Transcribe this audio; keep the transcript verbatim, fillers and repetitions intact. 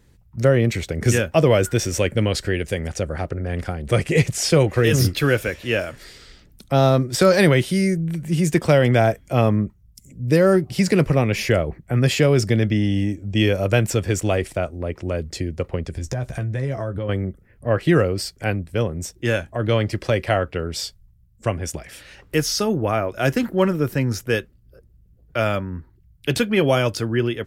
Very interesting, because yeah. otherwise this is like the most creative thing that's ever happened to mankind. Like, it's so crazy. It's terrific, yeah. Um, so anyway, he he's declaring that um, there he's going to put on a show, and the show is going to be the events of his life that like led to the point of his death, and they are going, our heroes and villains, yeah. are going to play characters from his life. It's so wild. I think one of the things that um, it took me a while to really